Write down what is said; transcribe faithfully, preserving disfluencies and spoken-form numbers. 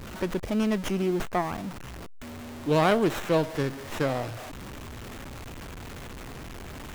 but the opinion of Judy was fine. Well, I always felt that uh,